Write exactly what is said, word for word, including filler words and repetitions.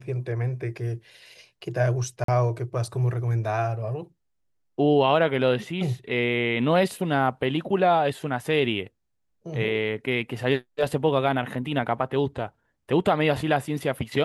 recientemente que, que te haya gustado, que puedas como recomendar o algo? Uh, ahora que lo decís, eh, no es una película, es una serie Ujú. eh, que, que salió hace poco acá en Argentina, capaz te gusta. ¿Te gusta medio así la ciencia ficción?